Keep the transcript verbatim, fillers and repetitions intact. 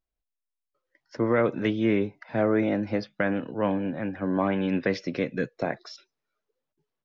Throughout the year, Harry and his friend Ron and Hermione investigate the attacks.